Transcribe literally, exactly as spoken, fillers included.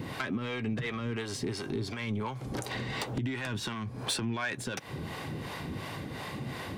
Night mode and day mode is, is, is manual. You do have some, some lights up